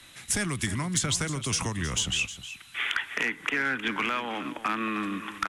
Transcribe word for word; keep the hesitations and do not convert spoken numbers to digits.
Θέλω τη γνώμη σας, θέλω το σχόλιο σας. Ε, κύριε Τζιγκουλάου, αν